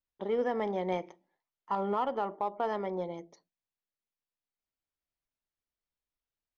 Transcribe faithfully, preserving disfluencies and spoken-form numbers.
Riu de Manyanet, al nord del poble de Manyanet.